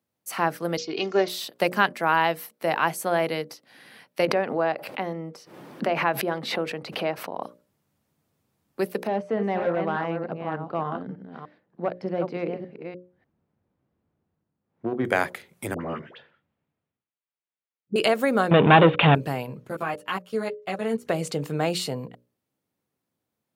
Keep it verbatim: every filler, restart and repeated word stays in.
have limited English, they can't drive, they're isolated, they don't work, and they have young children to care for. With the person they were relying upon gone, what do they do? We'll be back in a moment. The Every Moment Matters campaign provides accurate, evidence-based information